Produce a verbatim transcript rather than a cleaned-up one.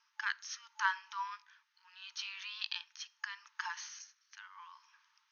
katsu tendon, onigiri, and chicken casserole.